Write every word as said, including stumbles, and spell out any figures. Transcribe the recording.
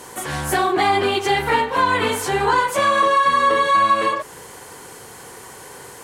So many different parties to attend.